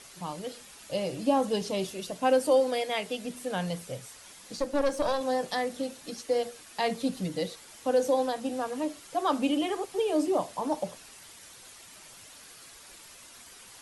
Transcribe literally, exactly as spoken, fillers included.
kalmış. Ee, yazdığı şey şu, işte parası olmayan erkek gitsin annesi. İşte parası olmayan erkek işte erkek midir? Parası olmayan bilmem ne. Tamam, birileri bunu yazıyor ama o